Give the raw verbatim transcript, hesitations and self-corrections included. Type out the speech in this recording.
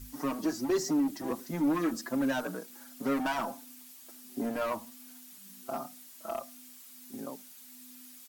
from just listening to a few words coming out of it, their mouth. You know, uh, uh, you know,